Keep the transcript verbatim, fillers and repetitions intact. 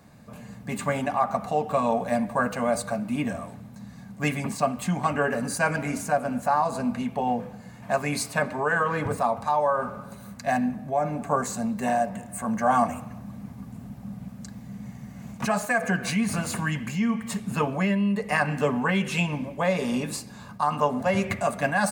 between Acapulco and Puerto Escondido, leaving some two hundred seventy-seven thousand people at least temporarily without power and one person dead from drowning. Just after Jesus rebuked the wind and the raging waves on the Lake of Gennesaret,